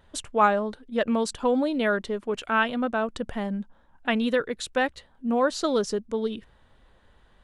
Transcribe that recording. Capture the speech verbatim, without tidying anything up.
most wild, yet most homely narrative which I am about to pen, I neither expect nor solicit belief.